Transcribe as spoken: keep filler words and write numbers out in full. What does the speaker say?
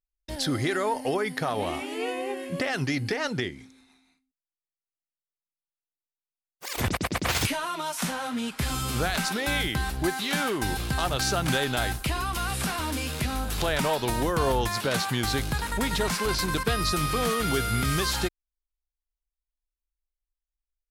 Tsuhiro Oikawa. Dandy Dandy. That's me, with you, on a Sunday night. Playing all the world's best music. We just listened to Benson Boone with Mystic